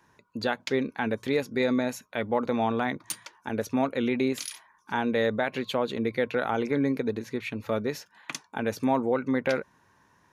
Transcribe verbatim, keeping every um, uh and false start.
jack pin and a three S B M S. I bought them online, and a small L E Ds and a battery charge indicator. I'll give link in the description for this, and a small voltmeter